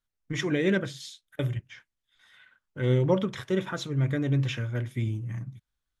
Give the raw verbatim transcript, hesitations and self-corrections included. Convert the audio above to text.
مش قليله بس افريج. برضه بتختلف حسب المكان اللي انت شغال فيه يعني.